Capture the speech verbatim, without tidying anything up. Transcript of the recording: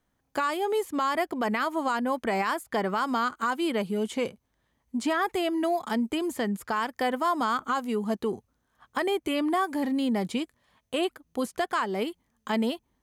કાયમી સ્મારક બનાવવાનો પ્રયાસ કરવામાં આવી રહ્યો છે, જ્યાં તેમનું અંતિમ સંસ્કાર કરવામાં આવ્યું હતું અને તેમના ઘરની નજીક એક પુસ્તકાલય અને